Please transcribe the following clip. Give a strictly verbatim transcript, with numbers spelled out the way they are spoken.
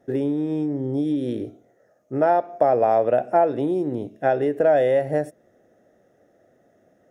Aline. Na palavra Aline, a letra E